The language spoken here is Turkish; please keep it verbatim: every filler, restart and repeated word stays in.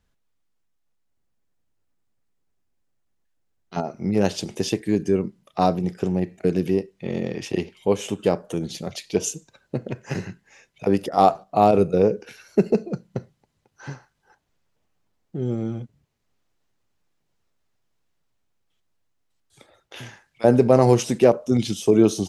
Ha, Miraç'cığım teşekkür ediyorum. Abini kırmayıp böyle bir e, şey hoşluk yaptığın için açıkçası. Tabii ki A- Ağrı Dağı. Ee, Ben de bana hoşluk yaptığın için soruyorsun